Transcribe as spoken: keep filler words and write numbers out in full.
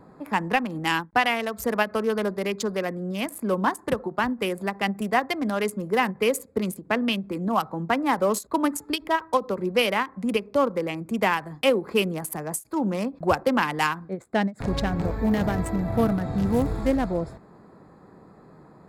Alejandra Mena. Para el Observatorio de los Derechos de la Niñez, lo más preocupante es la cantidad de menores migrantes, principalmente no acompañados, como explica Otto Rivera, director de la entidad. Eugenia Sagastume, Guatemala. Están escuchando un avance informativo de La Voz.